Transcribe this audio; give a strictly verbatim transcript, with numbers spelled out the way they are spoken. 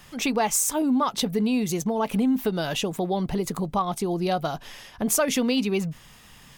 country where so much of the news is more like an infomercial for one political party or the other, and social media is